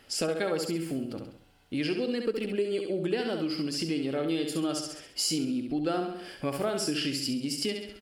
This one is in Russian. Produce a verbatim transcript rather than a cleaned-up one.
сорока восьми фунтам. Ежегодное потребление угля на душу населения равняется у нас семи пудам, во Франции шестидесяти,